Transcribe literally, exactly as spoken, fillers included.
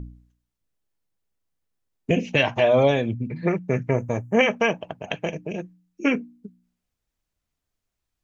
يا حيوان.